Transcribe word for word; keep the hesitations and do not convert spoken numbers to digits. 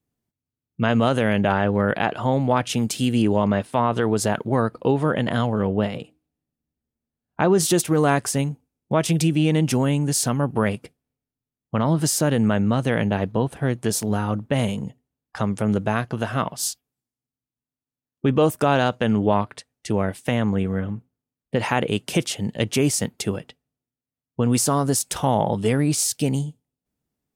My mother and I were at home watching T V while my father was at work over an hour away. I was just relaxing, watching T V and enjoying the summer break, when all of a sudden my mother and I both heard this loud bang come from the back of the house. We both got up and walked to our family room that had a kitchen adjacent to it, when we saw this tall, very skinny,